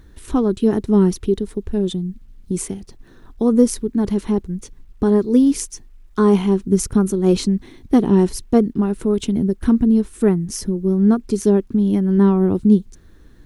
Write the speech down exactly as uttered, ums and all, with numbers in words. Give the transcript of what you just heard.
"Followed your advice, beautiful Persian," he said. "All this would not have happened, but at least I have this consolation, that I have spent my fortune in the company of friends who will not desert me in an hour of need."